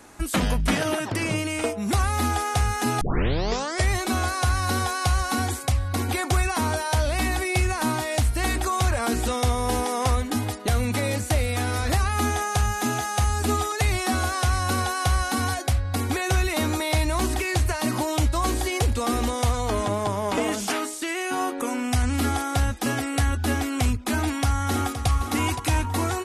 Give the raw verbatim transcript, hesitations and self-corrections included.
Son copiado de Tini. Más, más, que pueda darle vida a este corazón. Y aunque sea la soledad, me duele menos que estar juntos sin tu amor. Y yo sigo con ganas de tenerte en mi cama. Y que cuando